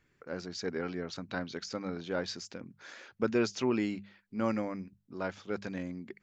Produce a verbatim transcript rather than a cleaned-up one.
as I said earlier, sometimes external G I system, but there's truly no known life-threatening